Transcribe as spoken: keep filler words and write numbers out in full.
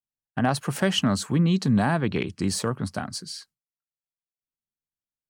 And as professionals, we need to navigate these circumstances.